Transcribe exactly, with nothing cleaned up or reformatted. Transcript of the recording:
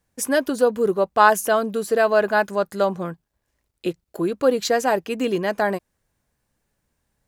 दिसना तुजो भुरगो पास जावन दुसऱ्या वर्गांत वतलो म्हूण. एक्कूय परिक्षा सारकी दिलीना ताणें.